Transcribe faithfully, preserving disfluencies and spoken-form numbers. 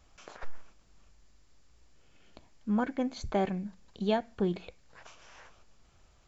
моргенштерн я пыль